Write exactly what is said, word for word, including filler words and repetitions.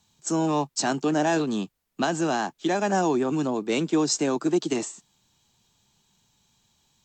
発音をちゃんと習うに、まずはひらがなを読むのを勉強しておくべきです。